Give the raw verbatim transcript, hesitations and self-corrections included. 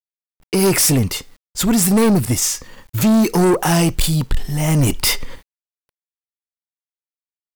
Excellent. So what is the name of this V O I P planet?